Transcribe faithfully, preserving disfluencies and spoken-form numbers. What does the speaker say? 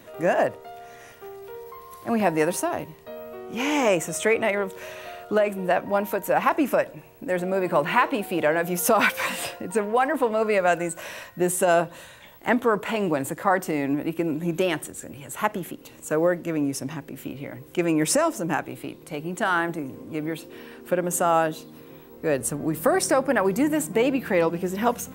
Good. And we have the other side. Yay, so straighten out your legs, and that one foot's a happy foot. There's a movie called Happy Feet. I don't know if you saw it, but it's a wonderful movie about these, this uh, Emperor Penguin. It's a cartoon. He, can, he dances and he has happy feet. So we're giving you some happy feet here. Giving yourself some happy feet. Taking time to give your foot a massage. Good, so we first open up, we do this baby cradle because it helps